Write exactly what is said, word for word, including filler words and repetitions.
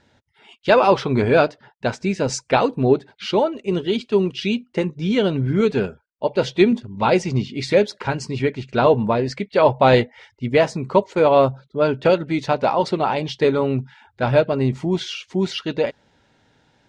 Ich habe auch schon gehört, dass dieser Scout-Mode schon in Richtung Cheat tendieren würde. Ob das stimmt, weiß ich nicht. Ich selbst kann es nicht wirklich glauben, weil es gibt ja auch bei diversen Kopfhörer, zum Beispiel Turtle Beach hatte auch so eine Einstellung, da hört man die Fuß, Fußschritte